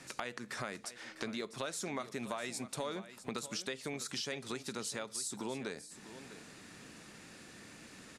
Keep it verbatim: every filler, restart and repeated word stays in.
Eitelkeit, denn die Erpressung macht den Weisen toll und das Bestechungsgeschenk richtet das Herz zugrunde.